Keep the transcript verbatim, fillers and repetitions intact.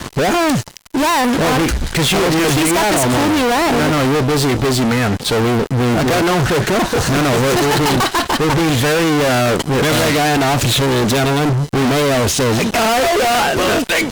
Yeah. Yeah. Because well, you were busy man all morning. No, no, you're a busy, busy man. So we, we I got nowhere to go. No, no, we're, we're, being, we're being very, uh, remember that guy in Officer and Gentleman? We may all say, oh, God,